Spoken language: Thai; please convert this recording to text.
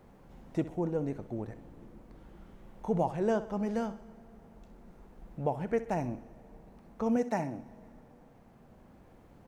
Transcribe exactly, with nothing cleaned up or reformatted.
ที่พูดเรื่องนี้กับกูเนี่ยกูบอกให้เลิกก็ไม่เลิกบอกให้ไปแต่งก็ไม่แต่ง